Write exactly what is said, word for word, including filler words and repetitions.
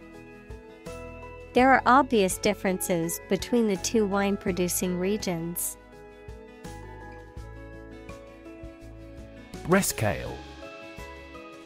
There are obvious differences between the two wine-producing regions. Rescale.